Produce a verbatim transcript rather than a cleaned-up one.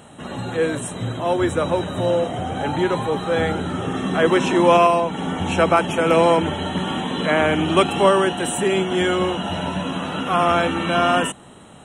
is always a hopeful and beautiful thing. I wish you all Shabbat Shalom and look forward to seeing you on uh,